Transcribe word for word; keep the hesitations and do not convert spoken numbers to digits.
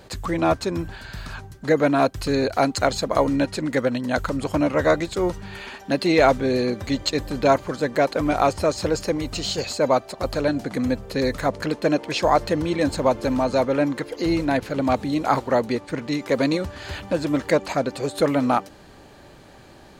ኩናትን ገበናት አንጻር ሰብአውነትን ገበነኛ ከም ዝኾነ ረጋግጹ ነቲ ኣብ ግጭት ዳርፉር ዘጋጠመ ኣስታት ሰለስተ ሚእቲ ሽሕ ሰባት ተቀተለን ብግምት ካብ ክልተ ነጥቢ ሸውዓተ ሚልዮን ሰባት ዘማዛበለን ግፍዒ ናይ ፈለማ ብይን ኣህጉራዊ ቤት ፍርዲ ገበኒዩ ነዚ ምልከት ሓደ ትሕዝቶ ኣለና